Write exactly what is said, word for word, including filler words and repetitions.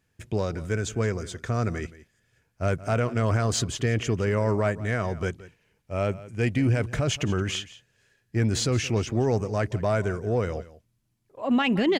blood of Venezuela's economy. Uh, I don't know how substantial they are right now, but uh, they do have customers in the socialist world that like to buy their oil. Oh, my goodness.